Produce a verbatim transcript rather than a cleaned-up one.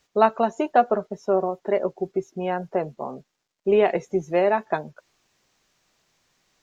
La klasika profesoro tre okupis mian tempon. Lia estis vera kank.